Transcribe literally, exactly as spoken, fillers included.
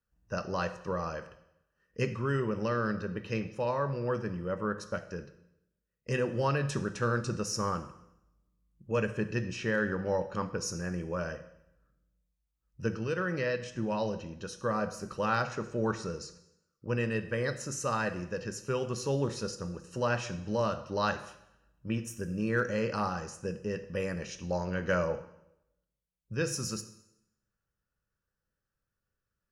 That life thrived. It grew and learned and became far more than you ever expected. And it wanted to return to the sun. What if it didn't share your moral compass in any way? The glittering edge duology describes the clash of forces when an advanced society that has filled the solar system with flesh and blood life meets the near A Is that it banished long ago. This is a